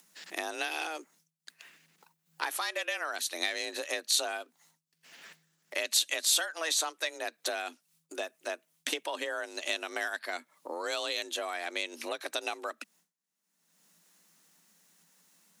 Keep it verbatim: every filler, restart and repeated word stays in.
And uh, I find it interesting. I mean, it's uh, it's it's certainly something that uh, that that people here in in America really enjoy. I mean, look at the number of